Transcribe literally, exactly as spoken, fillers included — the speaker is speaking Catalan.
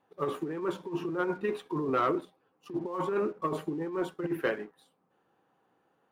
Els fonemes consonàntics coronals s'oposen als fonemes perifèrics.